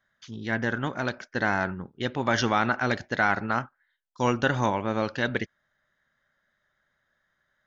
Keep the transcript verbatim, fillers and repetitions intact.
Jadernou elektrárnu je považována elektrárna Calder Hall ve Velké Británii.